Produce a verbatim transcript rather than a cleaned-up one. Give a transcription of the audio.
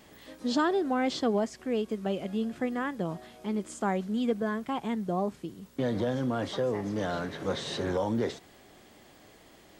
Jean and Marcia was created by Ading Fernando, and it starred Nida Blanca and Dolphy. Yeah, Jean and Marcia yeah, was the longest.